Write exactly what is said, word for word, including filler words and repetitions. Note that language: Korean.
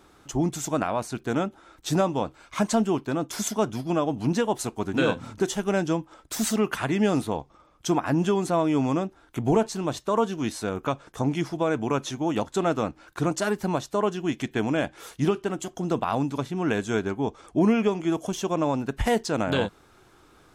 좋은 투수가 나왔을 때는 지난번 한참 좋을 때는 투수가 누구나고 문제가 없었거든요. 네. 근데 최근엔 좀 투수를 가리면서 좀 안 좋은 상황이 오면은 몰아치는 맛이 떨어지고 있어요. 그러니까 경기 후반에 몰아치고 역전하던 그런 짜릿한 맛이 떨어지고 있기 때문에 이럴 때는 조금 더 마운드가 힘을 내줘야 되고 오늘 경기도 컷쇼가 나왔는데 패했잖아요. 네.